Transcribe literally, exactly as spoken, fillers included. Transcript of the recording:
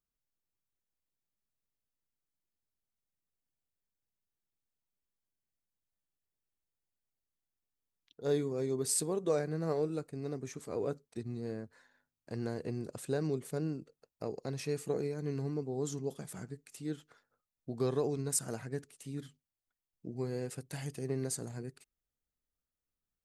ايوه ايوه، بس برضو يعني انا هقول لك ان انا بشوف اوقات ان ان ان الافلام والفن، او انا شايف رايي يعني ان هم بوظوا الواقع في حاجات كتير، وجرأوا الناس على حاجات كتير، وفتحت عين الناس على حاجات كتير.